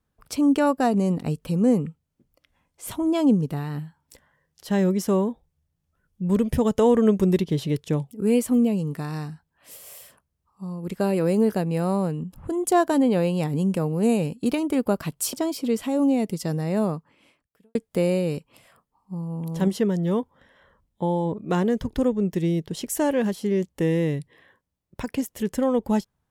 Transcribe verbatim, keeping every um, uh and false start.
챙겨가는 아이템은 성냥입니다. 자, 여기서 물음표가 떠오르는 분들이 계시겠죠. 왜 성냥인가? 어, 우리가 여행을 가면 혼자 가는 여행이 아닌 경우에 일행들과 같이 화장실을 사용해야 되잖아요. 그럴 때 어... 잠시만요. 어, 많은 톡토로 분들이 또 식사를 하실 때 팟캐스트를 틀어놓고 하시...